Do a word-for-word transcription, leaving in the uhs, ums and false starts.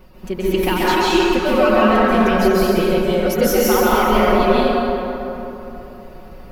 ed efficaci che probabilmente penso dei lo stesso esame